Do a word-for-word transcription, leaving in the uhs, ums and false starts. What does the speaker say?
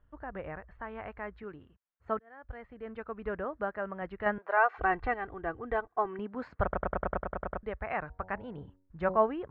K B R, saya Eka Juli. Saudara Presiden Joko Widodo bakal mengajukan draft rancangan undang-undang Omnibus per D P R pekan ini. Jokowi